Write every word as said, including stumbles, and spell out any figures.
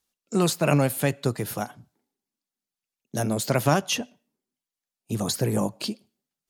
lo strano effetto che fa. La nostra faccia, i vostri occhi,